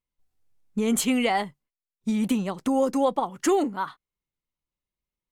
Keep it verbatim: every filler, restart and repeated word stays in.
年轻人，一定要多多保重啊！